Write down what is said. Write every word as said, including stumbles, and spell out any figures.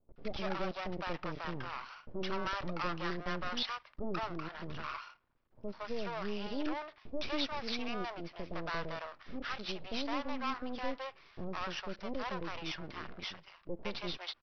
که آید در بزرگی چو مرد آگه نباشد گم کند راه خسرو هیرون چشم از شیرین نمیتونسته برداره هرچی بیشتر نگاه میکرده آشفتر و پریشونتر میشده به چشمش